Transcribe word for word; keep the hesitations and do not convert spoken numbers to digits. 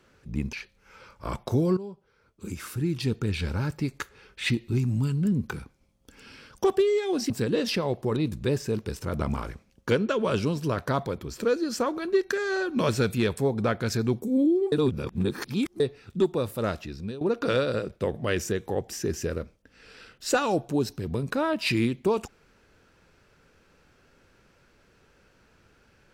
dinți. Acolo îi frige pe Jeratic și îi mănâncă. Copiii au înțeles și au pornit vesel pe strada mare. Când au ajuns la capătul străzii, s-au gândit că nu o să fie foc dacă se duc cu după fracisme, că tocmai se copseseră. S-au pus pe mâncat și tot